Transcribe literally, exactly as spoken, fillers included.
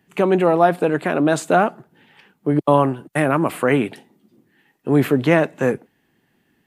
come into our life that are kind of messed up, we're going, man, I'm afraid. And we forget that